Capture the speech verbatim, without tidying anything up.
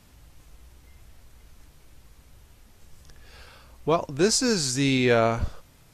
Well, this is the uh,